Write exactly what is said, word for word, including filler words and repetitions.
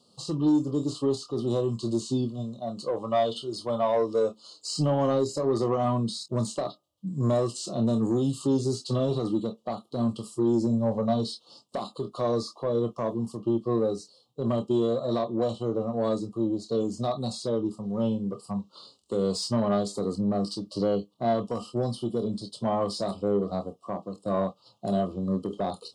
Possibly the biggest risk as we head into this evening and overnight is when all the snow and ice that was around, once that melts and then refreezes tonight as we get back down to freezing overnight, that could cause quite a problem for people, as it might be a, a lot wetter than it was in previous days, not necessarily from rain but from the snow and ice that has melted today. Uh, but once we get into tomorrow, Saturday, we'll have a proper thaw and everything will be back